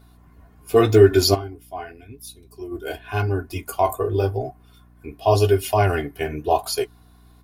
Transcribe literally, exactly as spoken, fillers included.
Further design refinements include a hammer decocker level and positive firing pin block safety.